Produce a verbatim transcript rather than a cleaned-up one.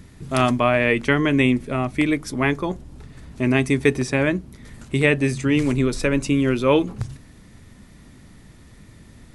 um, by a German named uh, Felix Wankel in nineteen fifty-seven. He had this dream when he was seventeen years old.